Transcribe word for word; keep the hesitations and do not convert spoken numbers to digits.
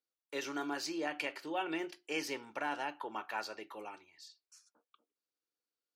És una masia que actualment és emprada com a casa de colònies.